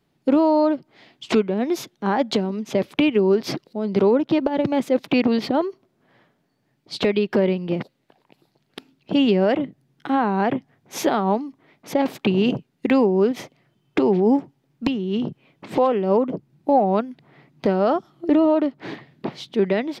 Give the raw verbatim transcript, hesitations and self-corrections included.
Road. Students, आज हम safety rules on road के बारे में सेफ्टी रूल्स हम स्टडी करेंगे। Here are some safety rules to be followed on the road. Students,